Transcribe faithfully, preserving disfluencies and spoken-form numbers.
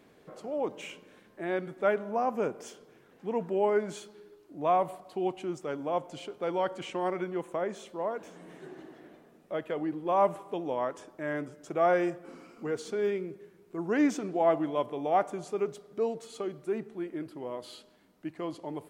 torch, and they love it. Little boys love torches. They love to. Sh- they like to shine it in your face, right? Okay, we love the light, and today we're seeing the reason why we love the light is that it's built so deeply into us, because on the